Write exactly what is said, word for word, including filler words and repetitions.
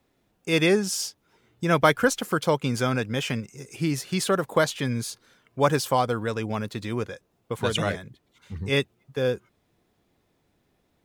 it is, you know, by Christopher Tolkien's own admission, he's he sort of questions what his father really wanted to do with it before That's the right. end. Mm-hmm. It the